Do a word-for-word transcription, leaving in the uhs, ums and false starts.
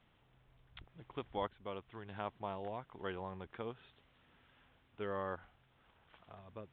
The cliff walk's about a three and a half mile walk right along the coast. There are uh, about